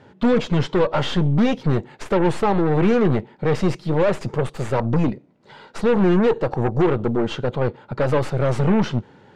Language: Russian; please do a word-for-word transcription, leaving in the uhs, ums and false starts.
Точно, что о Шебекине с того самого времени российские власти просто забыли. Словно и нет такого города больше, который оказался разрушен